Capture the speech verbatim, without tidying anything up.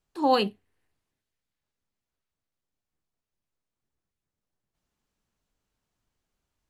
thôi.